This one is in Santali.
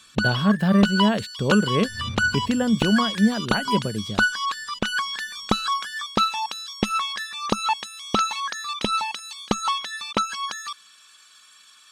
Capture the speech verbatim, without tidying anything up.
ᱰᱟᱦᱟᱨ ᱫᱷᱟᱨᱮ ᱨᱮᱭᱟᱜ ᱥᱴᱚᱞ ᱨᱮ ᱜᱤᱛᱤᱞᱟᱱ ᱡᱚᱢᱟᱜ ᱤᱧᱟᱹᱜ ᱞᱟᱡᱽ ᱮ ᱵᱟᱹᱲᱤᱡᱟ ᱾